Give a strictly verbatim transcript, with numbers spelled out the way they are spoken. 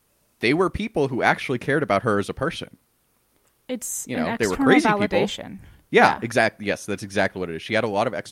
they were people who actually cared about her as a person. It's you know, an they were crazy validation. people. Yeah, yeah, exactly. Yes, that's exactly what it is. She had a lot of external